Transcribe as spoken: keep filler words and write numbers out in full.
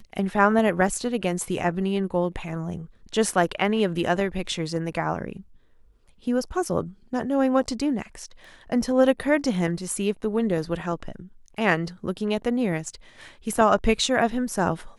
and found that it rested against the ebony and gold paneling, just like any of the other pictures in the gallery. He was puzzled, not knowing what to do next, until it occurred to him to see if the windows would help him. And, looking at the nearest, he saw a picture of himself